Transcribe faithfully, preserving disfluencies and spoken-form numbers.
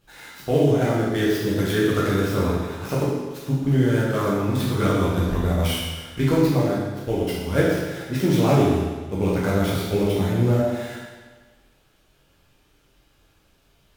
Pohramy pieśni, takže je to také veselé. A sa to stupňuje, ale musí to gradovať ten program až. Pri konci máme spoločnú hec. Myslím, že Lavina, to bola taká naša spoločná hymna.